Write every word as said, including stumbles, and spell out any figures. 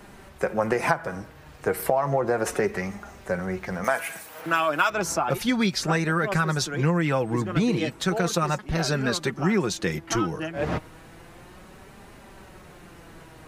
that when they happen, they're far more devastating than we can imagine. Now, another side. A few weeks later, economist Nouriel Roubini took us on a pessimistic real estate tour.